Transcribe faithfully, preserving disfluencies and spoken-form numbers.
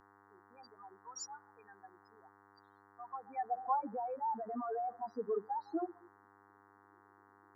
el piel de mariposa en Andalucía. Pocos días después, Yaira, veremos de esta su por caso.